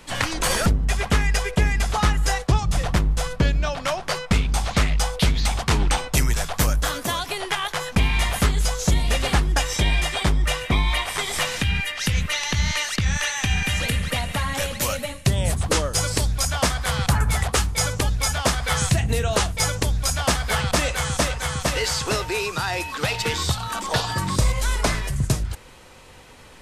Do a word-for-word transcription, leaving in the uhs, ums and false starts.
This will be my greatest performance.